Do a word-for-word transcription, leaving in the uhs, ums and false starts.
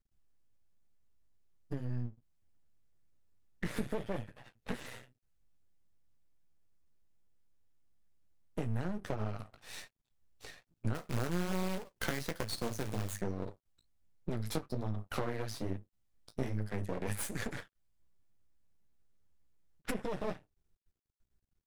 うん。え、なんか、な、何の会社かちょっと忘れたんですけど、なんかちょっとまあ、可愛らしい絵が描いてあるやつ。